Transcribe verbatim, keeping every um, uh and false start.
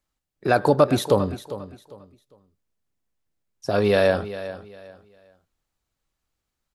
La Copa Pistón. Sabía ya.